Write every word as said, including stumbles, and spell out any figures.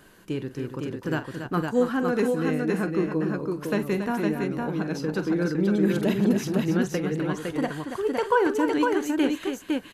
ているということで、ただ、まあ、後半のですね那覇空港の国際線ターミナルのお話はちょっといろいろ耳の痛い話になりましたけれども、ただこういった声をちゃんと生かして